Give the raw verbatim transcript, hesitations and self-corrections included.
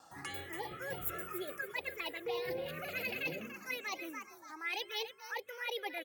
Butterfly बन गया। कोई बात नहीं, हमारे प्लेन और तुम्हारी बटरफ्लाई